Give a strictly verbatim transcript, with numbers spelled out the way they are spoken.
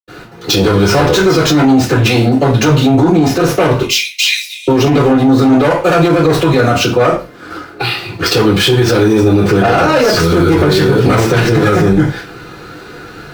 Dzień dobry. Od czego zaczyna minister dzień? Od joggingu, minister sportu. Urzędową limuzyną do radiowego studia na przykład. Chciałbym przybiec, ale nie znam na tyle. A, jak sprytnie pan się następnym razem.